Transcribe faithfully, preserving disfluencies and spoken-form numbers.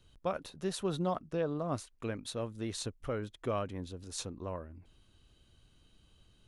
But this was not their last glimpse of the supposed guardians of the Saint Lawrence.